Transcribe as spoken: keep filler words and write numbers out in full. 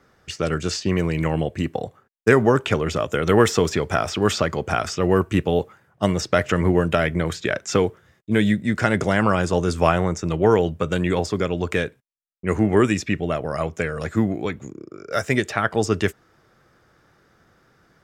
that are just seemingly normal people. There were killers out there. There were sociopaths. There were psychopaths. There were people on the spectrum who weren't diagnosed yet. So, you know, you, you kind of glamorize all this violence in the world, but then you also got to look at, you know, who were these people that were out there? Like who, like, I think it tackles a different